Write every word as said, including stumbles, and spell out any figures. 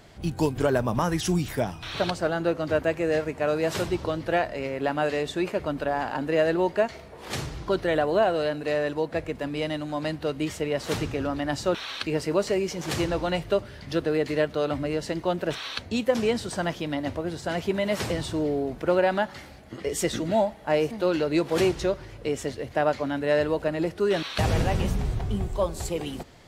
y contra la mamá de su hija. Estamos hablando del contraataque de Ricardo Biasotti contra eh, la madre de su hija, contra Andrea del Boca, contra el abogado de Andrea del Boca, que también en un momento dice Biasotti que lo amenazó. Dice, si vos seguís insistiendo con esto, yo te voy a tirar todos los medios en contra. Y también Susana Jiménez, porque Susana Jiménez en su programa eh, se sumó a esto, lo dio por hecho, eh, se, estaba con Andrea del Boca en el estudio. La verdad que es inconcebible.